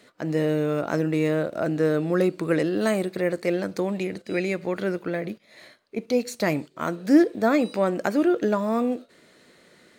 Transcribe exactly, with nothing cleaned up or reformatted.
அந்த அதனுடைய அந்த முளைப்புகள் எல்லாம் இருக்கிற இடத்தையெல்லாம் தோண்டி எடுத்து வெளியே போடுறதுக்குள்ளாடி இட் டேக்ஸ் டைம். அது தான் இப்போ அந்த அது ஒரு லாங்